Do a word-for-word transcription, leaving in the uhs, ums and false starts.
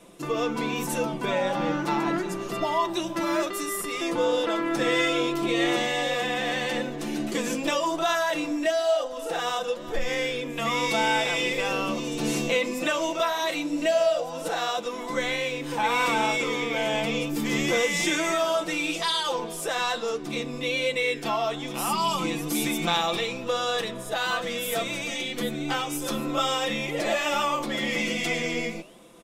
For me to bear it, I just want the world to see what I'm thinking. Cause nobody knows how the pain nobody feels. And nobody knows how the rain feels. Cause you're on the outside looking in and all you see is me smiling, but inside me I'm screaming out, somebody help me.